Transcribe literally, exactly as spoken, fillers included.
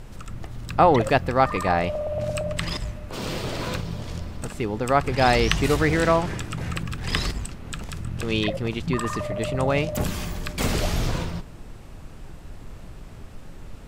Oh, we've got the rocket guy. Let's see, will the rocket guy shoot over here at all? Can we- can we just do this the traditional way?